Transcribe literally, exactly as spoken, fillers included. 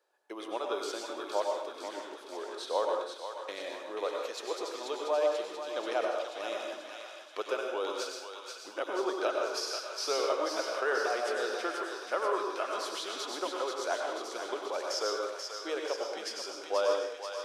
It was one of those things that we were talking about the teacher before it started, and we were like, okay, so what's this going to look like? And, you know, we had a plan, but then it was, we've never really done this. So I mean, we've had prayer nights at the church, we've never really done this for students, so we don't know exactly what it's going to look like. So we had a couple pieces in play.